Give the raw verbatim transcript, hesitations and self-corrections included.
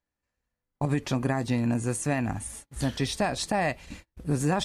običnog građanina, za sve nas. Znači šta, šta je, zašto